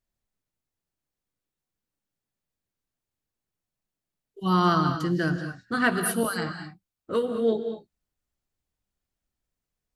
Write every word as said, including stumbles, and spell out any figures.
哇，真的，那还不错哎。呃，我